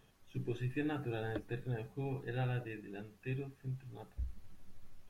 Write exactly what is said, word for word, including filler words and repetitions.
Su posición natural en el terreno de juego era la de delantero centro nato.